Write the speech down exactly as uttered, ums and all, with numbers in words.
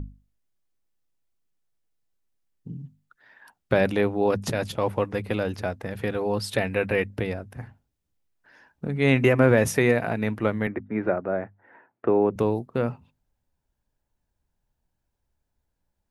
हम्म, पहले वो अच्छा अच्छा ऑफर देके ललचाते हैं, फिर वो स्टैंडर्ड रेट पे ही आते हैं। क्योंकि इंडिया में वैसे ही अनएम्प्लॉयमेंट इतनी ज़्यादा है। तो तो क-